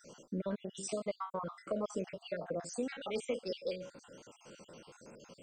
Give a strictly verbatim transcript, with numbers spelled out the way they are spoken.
no una visión de cómo se investiga, pero sí me parece que es